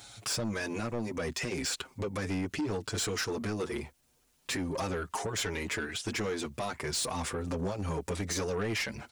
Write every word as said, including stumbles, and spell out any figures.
some men not only by taste, but by the appeal to social ability. To other coarser natures, the joys of Bacchus offer the one hope of exhilaration.